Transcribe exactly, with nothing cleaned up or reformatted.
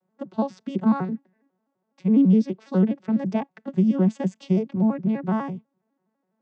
The pulse beat on. Tinny music floated from the deck of the U S S Kidd moored nearby.